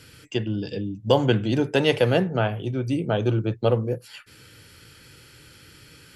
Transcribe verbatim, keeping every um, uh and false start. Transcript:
ال- الدمبل بايده التانية كمان، مع ايده دي، مع ايده اللي بيتمرن بيها.